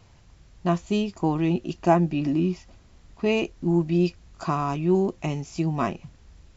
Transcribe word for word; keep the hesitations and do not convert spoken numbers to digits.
Nasi Goreng Ikan Bilis Kueh Ubi Kayu and Siew Mai